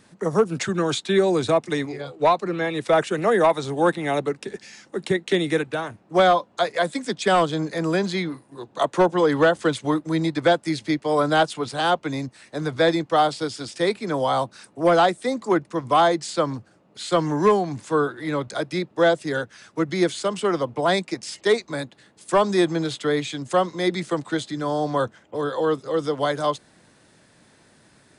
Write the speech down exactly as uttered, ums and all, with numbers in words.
I've heard from True North Steel. There's Upply yeah. Wahpeton Manufacturing. I know your office is working on it, but can, can you get it done? Well, I, I think the challenge, and, and Lindsay appropriately referenced, we, we need to vet these people, and that's what's happening, and the vetting process is taking a while. What I think would provide some some room for, you know, a deep breath here would be if some sort of a blanket statement from the administration, from maybe from Kristi Noem or, or, or, or the White House,